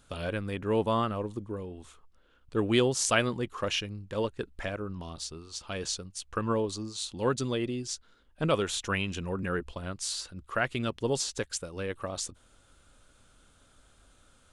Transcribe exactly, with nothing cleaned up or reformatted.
sighed, and they drove on out of the grove, their wheels silently crushing delicate patterned mosses, hyacinths, primroses, lords and ladies, and other strange and ordinary plants, and cracking up little sticks that lay across the